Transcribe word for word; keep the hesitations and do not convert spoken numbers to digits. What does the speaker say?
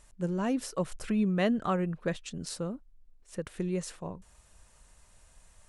"The lives of three men are in question, sir," said Phileas Fogg.